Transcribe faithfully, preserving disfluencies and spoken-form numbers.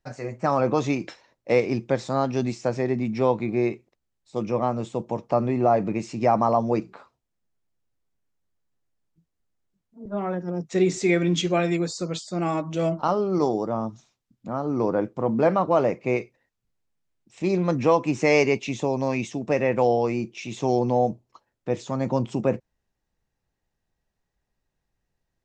Anzi, mettiamole così, è il personaggio di sta serie di giochi che sto giocando e sto portando in live che si chiama Alan Wake. Quali sono le caratteristiche principali di questo personaggio? Allora, allora, il problema qual è? Che film, giochi, serie, ci sono i supereroi, ci sono persone con super